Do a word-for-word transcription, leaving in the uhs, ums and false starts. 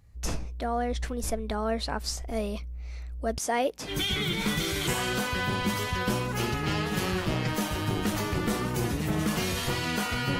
dollars, twenty-seven dollars off a website.